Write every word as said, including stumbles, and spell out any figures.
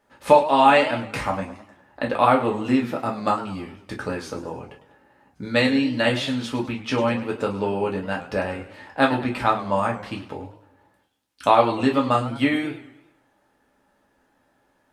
For I am coming, and I will live among you, declares the Lord. Many nations will be joined with the Lord in that day and will become my people. I will live among you